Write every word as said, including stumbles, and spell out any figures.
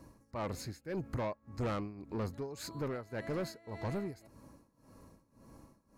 persistent, però durant les dues darreres dècades la cosa havia estat